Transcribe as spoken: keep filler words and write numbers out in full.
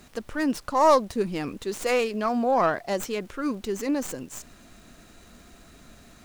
The prince called to him to say no more, as he had proved his innocence.